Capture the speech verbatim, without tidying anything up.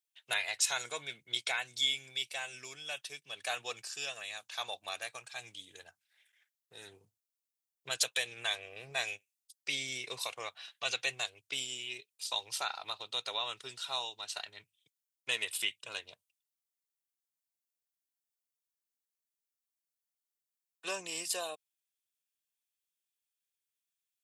หนังแอกชันก็มีมีการยิง มีการลุ้นระทึกเหมือนการบนเครื่อง อะไรเงี้ยครับ ทำออกมาได้ค่อนข้างดีเลยนะ เออ มันจะเป็นหนัง หนังปี เออ ขอโทษครับ มันจะเป็นหนังปี สองสาม อะคุณต้น แต่ว่ามันเพิ่งเข้ามาฉายใน ใน Netflix อะไรเงี้ย เรื่องนี้จะ